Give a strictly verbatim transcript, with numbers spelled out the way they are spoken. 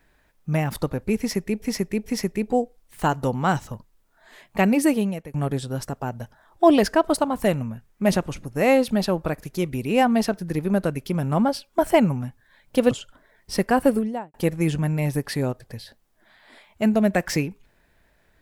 Με αυτοπεποίθηση τύπθηση τύπθηση τύπου «θα το μάθω». Κανείς δεν γεννιέται γνωρίζοντας τα πάντα. Όλες κάπως τα μαθαίνουμε. Μέσα από σπουδές, μέσα από πρακτική εμπειρία, μέσα από την τριβή με το αντικείμενό μας, μαθαίνουμε. Και βέβαια, σε κάθε δουλειά κερδίζουμε νέες δεξιότητες. Εν τω μεταξύ,